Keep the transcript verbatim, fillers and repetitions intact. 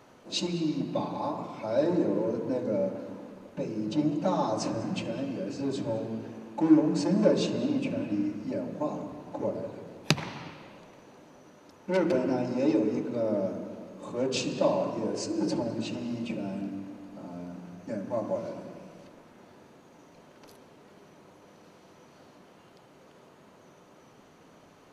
新义坝，还有那个北京大成拳也是从郭荣生的形意拳里演化过来的。日本呢也有一个和气道，也是从形意拳啊、呃、演化过来的。